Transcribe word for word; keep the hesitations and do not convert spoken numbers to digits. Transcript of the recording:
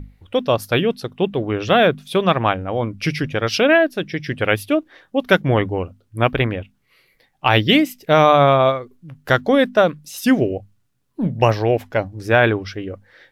Кто-то остается, кто-то уезжает, все нормально. Он чуть-чуть расширяется, чуть-чуть растет, вот как мой город, например. А есть э, какое-то село, Бажовка, взяли уж ее,